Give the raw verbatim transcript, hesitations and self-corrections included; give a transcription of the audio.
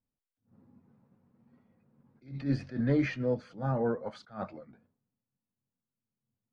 It is the national flower of Scotland.